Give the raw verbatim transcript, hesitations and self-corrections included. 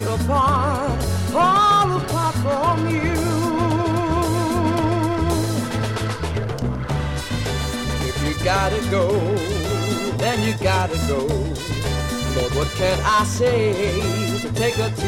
Apart, all apart from you. If you gotta go, then you gotta go. Lord, what can I say to take a